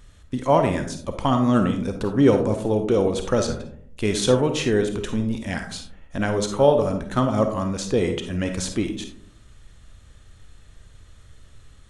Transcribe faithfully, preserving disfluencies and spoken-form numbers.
The audience, upon learning that the real Buffalo Bill was present, gave several cheers between the acts, and I was called on to come out on the stage and make a speech.